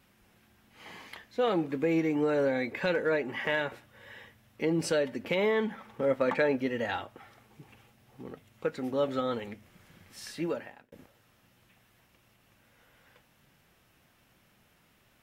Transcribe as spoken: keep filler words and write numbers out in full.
So I'm debating whether I cut it right in half inside the can or if I try and get it out. I'm going to put some gloves on and see what happens.